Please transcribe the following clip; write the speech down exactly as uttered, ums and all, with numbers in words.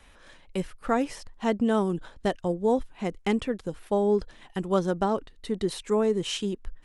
If Christ had known that a wolf had entered the fold and was about to destroy the sheep,